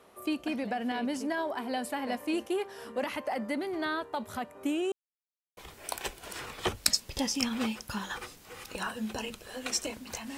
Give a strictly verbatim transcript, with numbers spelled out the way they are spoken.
فيكي ببرنامجنا، واهلا وسهلا فيكي. وراح تقدم لنا طبخه كثير. Pitäisi ihan leikkailla ihan ympäri pyöristä, mitä